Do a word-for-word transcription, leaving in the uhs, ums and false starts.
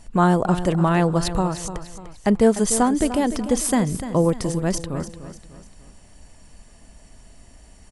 Mile after mile was passed, until the sun began to descend over to the westward.